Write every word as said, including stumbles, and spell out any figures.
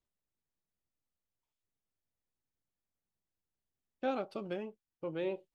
Cara, tô bem, tô bem.